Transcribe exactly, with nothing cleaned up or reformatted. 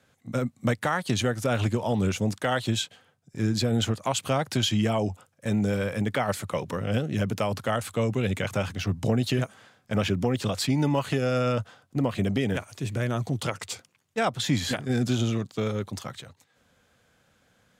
Bij kaartjes werkt het eigenlijk heel anders. Want kaartjes uh, zijn een soort afspraak tussen jou en de, en de kaartverkoper. Hè? Jij betaalt de kaartverkoper en je krijgt eigenlijk een soort bonnetje. Ja. En als je het bonnetje laat zien, dan mag je, dan mag je naar binnen. Ja, het is bijna een contract. Ja, precies. Ja. Het is een soort uh, contract, ja.